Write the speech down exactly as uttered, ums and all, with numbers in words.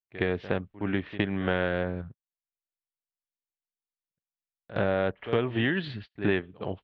che è sempre le film euh, euh, twelve Years Slave. Donc,